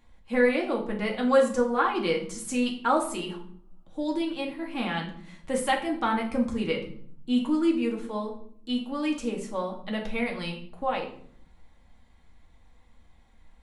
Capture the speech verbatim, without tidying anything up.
Harriet opened it and was delighted to see Elsie holding in her hand the second bonnet completed, equally beautiful, equally tasteful, and apparently quite